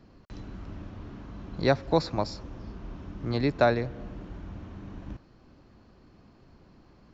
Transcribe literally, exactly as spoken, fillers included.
я в космос не летали